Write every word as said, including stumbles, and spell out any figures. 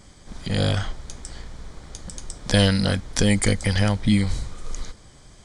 yeah, then I think I can help you.